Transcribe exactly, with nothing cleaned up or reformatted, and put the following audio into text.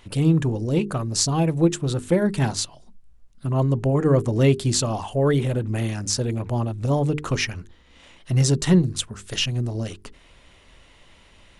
He came to a lake on the side of which was a fair castle, and on the border of the lake he saw a hoary-headed man sitting upon a velvet cushion, and his attendants were fishing in the lake.